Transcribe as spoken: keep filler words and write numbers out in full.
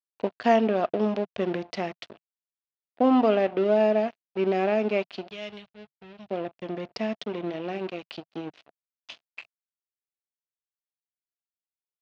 kando ya umbo pembe tatu. Umbo la duara lina rangi ya kijani huku umbo la pembe tatu lina rangi ya kijivu.